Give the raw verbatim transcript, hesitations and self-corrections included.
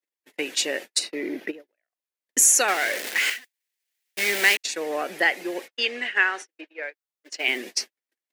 feature to be aware of. So you make sure that your in-house video content